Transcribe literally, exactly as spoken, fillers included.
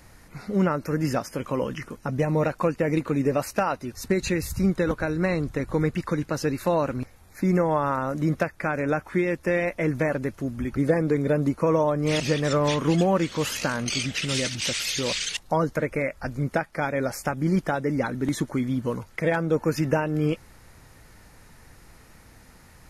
un altro disastro ecologico. Abbiamo raccolti agricoli devastati, specie estinte localmente come piccoli passeriformi, fino ad intaccare la quiete e il verde pubblico. Vivendo in grandi colonie generano rumori costanti vicino alle abitazioni, oltre che ad intaccare la stabilità degli alberi su cui vivono, creando così danni